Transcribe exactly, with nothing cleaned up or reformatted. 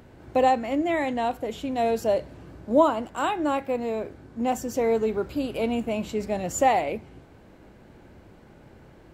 But I'm in there enough that she knows that, one, I'm not going to necessarily repeat anything she's going to say.